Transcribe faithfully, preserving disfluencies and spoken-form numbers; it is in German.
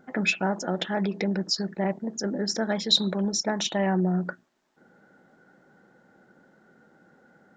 Der Berg im Schwarzautal liegt im Bezirk Leibnitz im österreichischen Bundesland Steiermark.